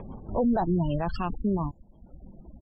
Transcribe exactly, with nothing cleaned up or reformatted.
อมแบบไหนล่ะคะคุณหมอ